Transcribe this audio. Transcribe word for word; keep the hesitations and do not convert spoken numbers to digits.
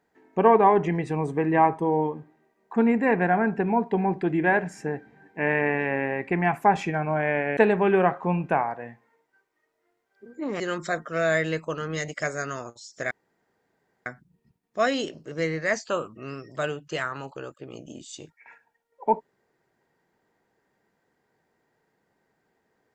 Però da oggi mi sono svegliato con idee veramente molto molto diverse eh, che mi affascinano e te le voglio raccontare. Vediamo di non far crollare l'economia di casa nostra. Poi per il resto mm, valutiamo quello che mi dici.